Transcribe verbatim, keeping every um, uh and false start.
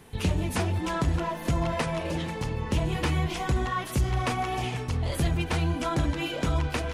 Can you take my breath away? Can you give him life today? Is everything gonna be okay?